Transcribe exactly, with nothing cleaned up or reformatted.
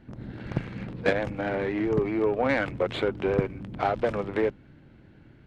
then uh, you, you'll win. But said, uh, I've been with the Vietnam